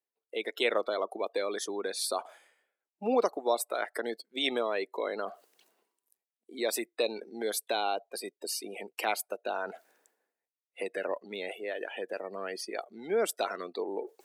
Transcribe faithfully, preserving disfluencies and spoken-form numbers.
eikä kerrota elokuvateollisuudessa muuta kuin vasta ehkä nyt viime aikoina. Ja sitten myös tämä, että sitten siihen kästetään heteromiehiä ja heteronaisia. Myös tähän on tullut